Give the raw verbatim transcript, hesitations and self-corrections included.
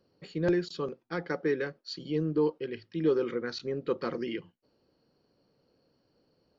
originales son a capella, siguiendo el estilo del Renacimiento tardío.